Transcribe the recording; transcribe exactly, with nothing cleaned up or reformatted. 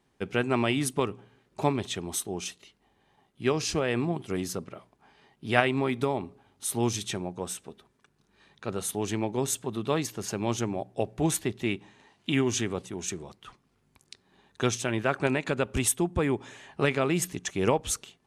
Pred nama je izbor kome ćemo služiti. Jošua je mudro izabrao. Ja i moj dom služit ćemo Gospodu. Kada služimo Gospodu, doista se možemo opustiti i uživati u životu. Kršćani, dakle, nekada pristupaju legalistički, ropski.